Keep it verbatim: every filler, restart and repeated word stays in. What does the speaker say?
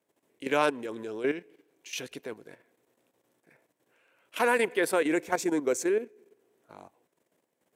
이러한 명령을 주셨기 때문에 하나님께서 이렇게 하시는 것을